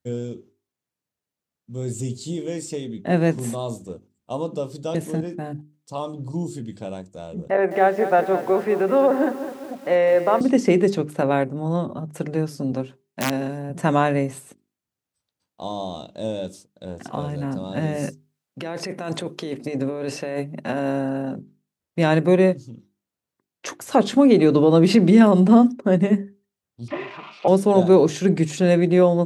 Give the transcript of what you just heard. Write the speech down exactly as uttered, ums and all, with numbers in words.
Ee, Böyle zeki ve şey bir Evet, kurnazdı. Ama Daffy Duck böyle kesinlikle. tam goofy bir karakterdi. Evet, gerçekten çok goofy'di değil mi? Ee, ben bir de şeyi de çok severdim. Onu hatırlıyorsundur. Ee, Temel Reis. Aa, evet, evet, evet, evet, Aynen. Temel Ee, Reis. gerçekten çok keyifliydi böyle şey. Ee, yani böyle çok saçma geliyordu bana bir şey bir yandan. Hani o sonra Ya böyle aşırı güçlenebiliyor olması